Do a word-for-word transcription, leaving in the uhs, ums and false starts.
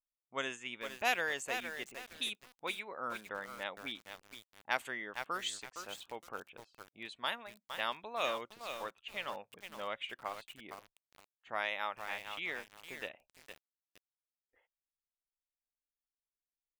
What is even better is that you get to keep what you earn during that week after your first successful purchase. Use my link down below to support the channel with no extra cost to you. Try out Hatch Year today.